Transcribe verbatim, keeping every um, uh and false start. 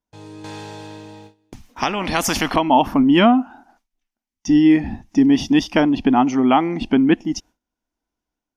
Hallo und herzlich willkommen auch von mir. Die, die mich nicht kennen, ich bin Angelo Lang, ich bin Mitglied